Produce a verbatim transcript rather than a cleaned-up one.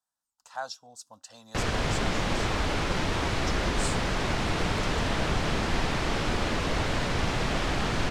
casual, spontaneous conversations.